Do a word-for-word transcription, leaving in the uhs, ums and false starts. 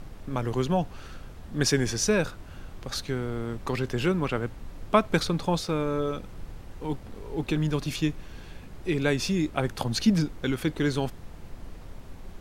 malheureusement. Mais c'est nécessaire, parce que quand j'étais jeune, moi j'avais pas de personnes trans euh, au, auxquelles m'identifier. Et là ici, avec TransKids, le fait que les enfants